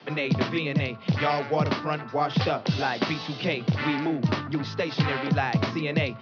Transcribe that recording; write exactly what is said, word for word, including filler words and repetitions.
The V and A, y'all waterfront washed up like B two K. We move, you stationary like C N A.